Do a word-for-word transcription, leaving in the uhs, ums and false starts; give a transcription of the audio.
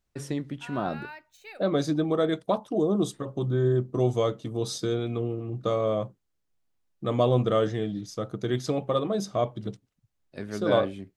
ser impeachment. É, mas você demoraria quatro anos para poder provar que você não, não tá na malandragem ali, saca? Teria que ser uma parada mais rápida. É Sei lá, verdade.